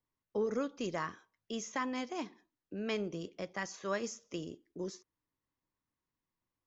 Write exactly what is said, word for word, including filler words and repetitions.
Urrutira, izan ere, mendi eta zuhaizti guztiak.